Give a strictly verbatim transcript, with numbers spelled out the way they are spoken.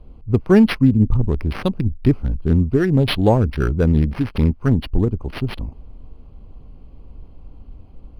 The French reading public is something different and very much larger than the existing French political system.